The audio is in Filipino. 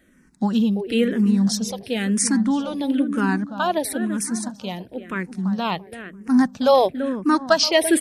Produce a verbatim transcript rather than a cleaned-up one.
o ihimpil ang iyong sasakyan sa dulo ng lugar para sa mga sasakyan o parking lot. Pangatlo, magpasya sa